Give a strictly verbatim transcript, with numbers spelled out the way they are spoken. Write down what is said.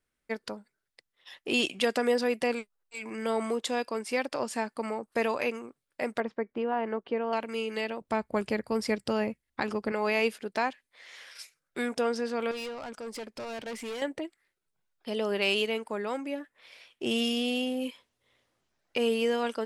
cierto. Y yo también soy del no mucho de concierto, o sea, como, pero en, en perspectiva de no quiero dar mi dinero para cualquier concierto de algo que no voy a disfrutar. Entonces solo he ido al concierto de Residente, que logré ir en Colombia, y he ido al